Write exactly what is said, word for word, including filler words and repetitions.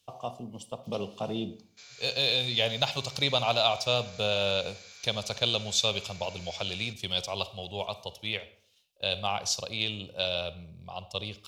في المستقبل القريب؟ يعني نحن تقريبا على أعتاب كما تكلموا سابقا بعض المحللين فيما يتعلق موضوع التطبيع مع إسرائيل عن طريق